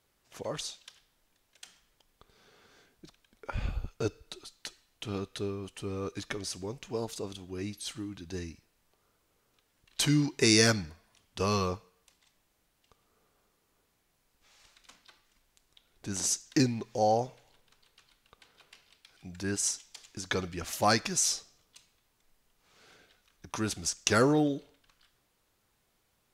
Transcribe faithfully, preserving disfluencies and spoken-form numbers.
farce. It, it, it, it, it, it comes one twelfth of the way through the day. two A M Duh. This is in awe. And this is gonna be a ficus. A Christmas Carol.